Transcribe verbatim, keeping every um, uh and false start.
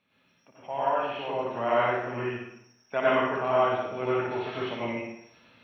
The party sought to radically democratize the political system